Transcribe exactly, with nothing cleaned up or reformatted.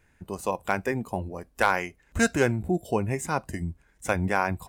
ตรวจสอบการเต้นของหัวใจเพื่อเตือนผู้คนให้ทราบถึงสัญญาณ